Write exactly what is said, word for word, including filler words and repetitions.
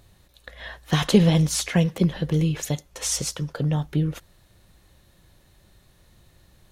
That event strengthened her belief that the system could not be reformed.